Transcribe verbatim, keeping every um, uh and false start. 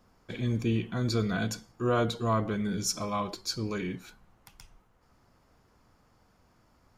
In the Undernet, Red Robin is allowed to leave.